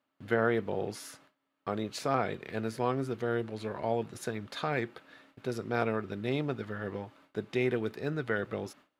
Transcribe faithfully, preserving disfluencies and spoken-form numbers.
variables on each side. And as long as the variables are all of the same type, it doesn't matter the name of the variable, the data within the variables